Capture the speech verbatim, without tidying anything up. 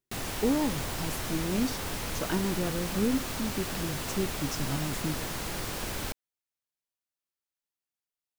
Oh, heißt für mich, zu einer der berühmten Bibliotheken zu reisen.